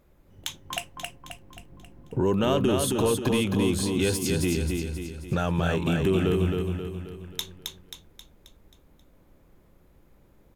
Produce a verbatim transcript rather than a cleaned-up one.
Ronaldo scored three goals yesterday. Now my idol.